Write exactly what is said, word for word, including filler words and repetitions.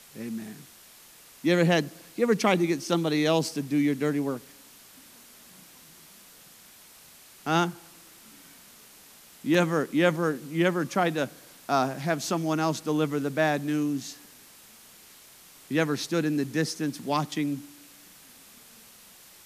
Amen. You ever had, you ever tried to get somebody else to do your dirty work? Huh? You ever, you ever, you ever tried to uh, have someone else deliver the bad news? You ever stood in the distance watching